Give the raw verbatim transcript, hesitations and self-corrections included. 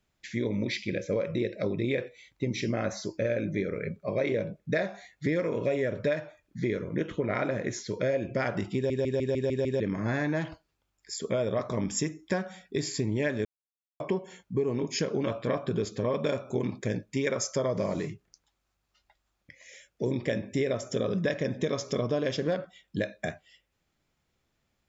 فيهم مشكلة سواء ديت أو ديت تمشي مع السؤال فيرو، يبقى أغير ده فيرو غير ده فيرو. ندخل على السؤال بعد كده اللي معانا السؤال رقم ستة. السينيال برونوتشا una tratta di strada con cantiera stradale. con cantiera stradale ده كانتيرا استرادالي يا شباب؟ لأ،